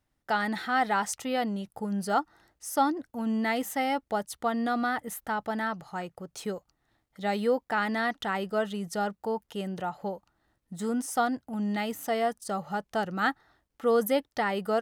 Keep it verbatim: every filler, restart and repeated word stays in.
कान्हा राष्ट्रिय निकुञ्ज सन् उन्नाइस सय पचपन्नमा स्थापना भएको थियो र यो कान्हा टाइगर रिजर्भको केन्द्र हो जुन सन् उन्नाइस सय चौहत्तरमा प्रोजेक्ट टाइगर